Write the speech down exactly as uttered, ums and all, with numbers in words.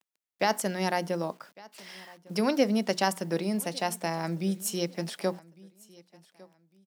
Viața nu era deloc. De unde a venit această dorință, această ambiție? Pentru că eu